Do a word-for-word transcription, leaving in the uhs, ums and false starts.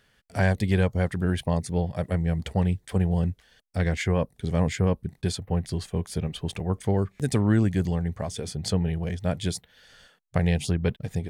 I have to get up. I have to be responsible. I, I mean, I'm twenty, twenty-one. I got to show up, because if I don't show up, it disappoints those folks that I'm supposed to work for. It's a really good learning process in so many ways, not just financially, but I think